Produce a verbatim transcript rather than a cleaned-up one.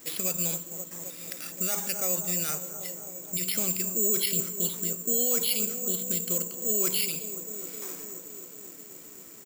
в одном. Завтракала в двенадцать. Девчонки, очень вкусный, очень вкусный торт, очень.